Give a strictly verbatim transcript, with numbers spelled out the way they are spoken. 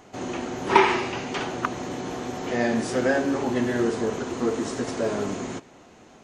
And so then what we're going to do is work, put these sticks down